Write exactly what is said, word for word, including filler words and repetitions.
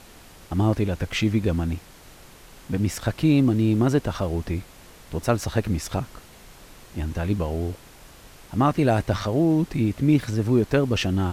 אמרתי לה, תקשיבי גם אני. במשחקים אני, מה זה תחרותי? את רוצה לשחק משחק? היא ענתה לי ברור. אמרתי לה, התחרות היא את מי יחזבו יותר בשנה